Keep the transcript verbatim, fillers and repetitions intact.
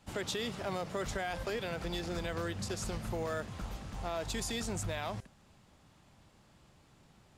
Richie. I'm a pro triathlete, and I've been using the Never Reach system for uh, two seasons now.